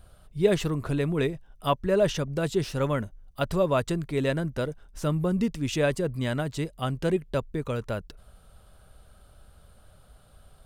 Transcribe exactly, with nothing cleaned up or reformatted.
या शृङ्खलेमुळे आपल्याला शब्दाचे श्रवण अथवा वाचन केल्यानंतर संबंधित विषयाच्या ज्ञानाचे आंतरिक टप्पे कळतात.